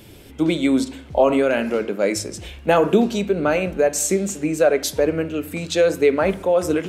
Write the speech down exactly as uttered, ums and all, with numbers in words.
to be used on your Android devices. Now, do keep in mind that since these are experimental features, they might cause a little